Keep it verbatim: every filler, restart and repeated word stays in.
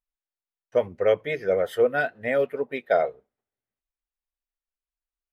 Són propis de la zona neotropical.